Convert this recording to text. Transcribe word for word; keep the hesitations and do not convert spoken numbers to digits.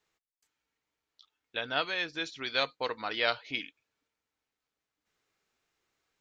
La nave es destruida por Maria Hill.